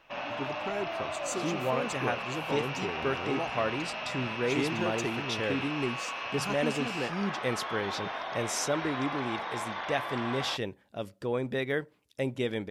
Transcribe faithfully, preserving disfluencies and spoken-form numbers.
with the Proud Crust. He wanted to have fifty birthday parties to raise money for charity. This man is a huge inspiration and somebody we believe is the definition of going bigger and giving bigger.